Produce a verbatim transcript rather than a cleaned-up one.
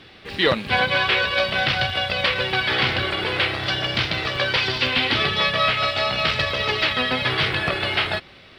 Acción.